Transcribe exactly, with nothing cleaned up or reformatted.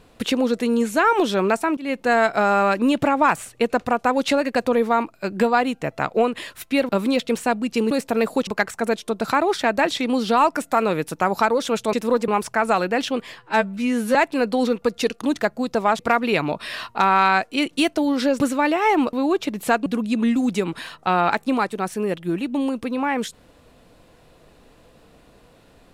почему же ты не замужем, на самом деле это э, не про вас, это про того человека, который вам говорит это. Он в первом внешнем событии, с одной стороны, хочет, как сказать, что-то хорошее, а дальше ему жалко становится того хорошего, что он вроде вам сказал, и дальше он обязательно должен подчеркнуть какую-то вашу проблему. А, и это уже позволяем, в свою очередь, с одним другим людям а, отнимать у нас энергию, либо мы понимаем, что